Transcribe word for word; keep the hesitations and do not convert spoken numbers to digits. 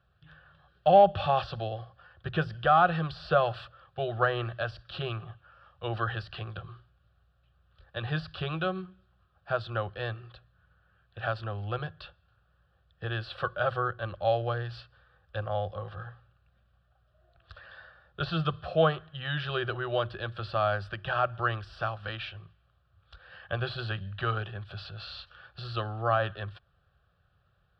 All possible because God himself will reign as king over his kingdom. And his kingdom has no end. It has no limit. It is forever and always and all over. This is the point usually that we want to emphasize, that God brings salvation. And this is a good emphasis. This is a right emphasis.